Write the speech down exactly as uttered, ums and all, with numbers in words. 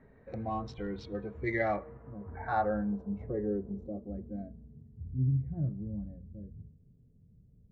the monsters or to figure out, you know, patterns and triggers and stuff like that, you can kind of ruin it. But